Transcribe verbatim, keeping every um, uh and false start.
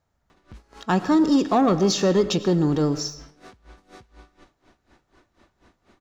I can't eat all of this shredded chicken noodles.